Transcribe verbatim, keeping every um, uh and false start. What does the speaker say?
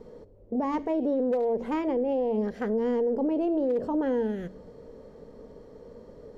แวะไปดีมเวิลด์แค่นั้นเองอะค่ะงานมันก็ไม่ได้มีเข้ามา